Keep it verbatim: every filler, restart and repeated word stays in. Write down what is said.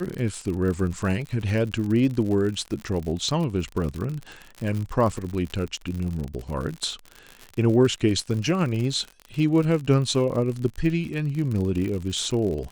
if the Reverend Frank had had to read the words that troubled some of his brethren and profitably touched innumerable hearts. In a worse case than Johnny's, he would have done so out of the pity and humility of his soul.